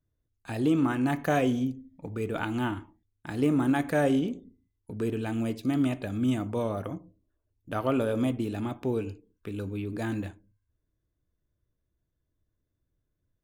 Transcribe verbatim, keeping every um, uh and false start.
Ali Manakai obedo anga? Ali Manakai obedo langwec me mita mia aboro dok oloyo medal mapol pi lobo Uganda.